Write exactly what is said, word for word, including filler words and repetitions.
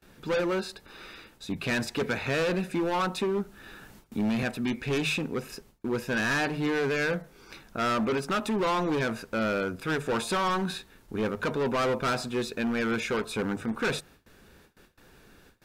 playlist, so you can skip ahead if you want to. You may have to be patient with with an ad here or there, uh, but it's not too long. We have uh, three or four songs, we have a couple of Bible passages, and we have a short sermon from Chris.